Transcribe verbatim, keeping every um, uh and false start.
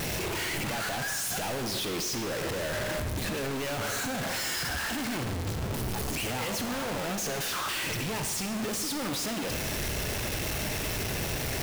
Yeah, that's, that was J C right there. There we go. Yeah. It's real impressive. Yeah, see, this is what I'm saying.